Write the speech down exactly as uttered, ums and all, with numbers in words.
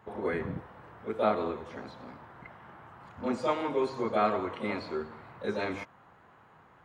away without a liver transplant. When someone goes to a battle with cancer, as I'm sure